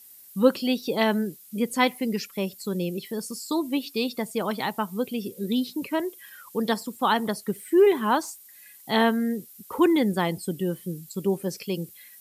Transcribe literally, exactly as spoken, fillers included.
wirklich, ähm, dir Zeit für 'n Gespräch zu nehmen. Ich finde, es ist so wichtig, dass ihr euch einfach wirklich riechen könnt und dass du vor allem das Gefühl hast, ähm, Kundin sein zu dürfen, so doof es klingt.